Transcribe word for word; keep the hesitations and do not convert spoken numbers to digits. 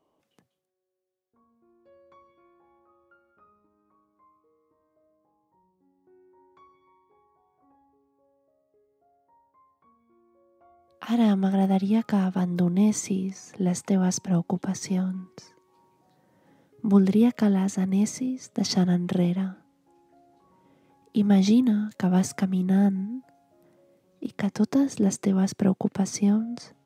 Ara m'agradaria que abandonessis les teves preocupacions. Voldria que les anessis deixant enrere. Imagina que vas caminant i que totes les teves preocupacions